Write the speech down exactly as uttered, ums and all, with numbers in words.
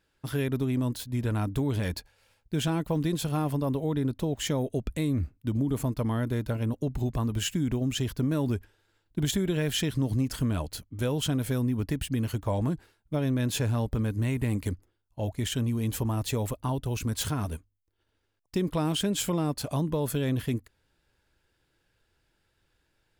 gereden door iemand die daarna doorreed. De zaak kwam dinsdagavond aan de orde in de talkshow Op één. De moeder van Tamar deed daarin een oproep aan de bestuurder om zich te melden. De bestuurder heeft zich nog niet gemeld. Wel zijn er veel nieuwe tips binnengekomen waarin mensen helpen met meedenken. Ook is er nieuwe informatie over auto's met schade. Tim Claessens verlaat handbalvereniging